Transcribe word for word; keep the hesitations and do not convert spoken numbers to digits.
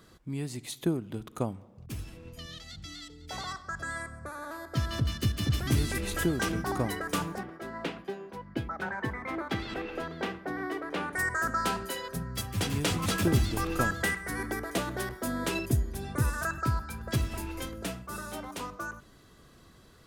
music stool دوت كوم music stool دوت كوم music stool دوت كوم